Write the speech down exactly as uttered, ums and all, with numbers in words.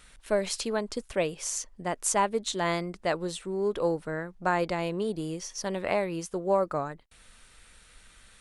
First he went to Thrace, that savage land that was ruled over by Diomedes, son of Ares, the war god.